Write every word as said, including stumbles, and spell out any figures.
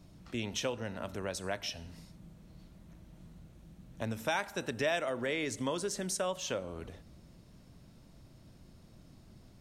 being children of the resurrection. And the fact that the dead are raised, Moses himself showed,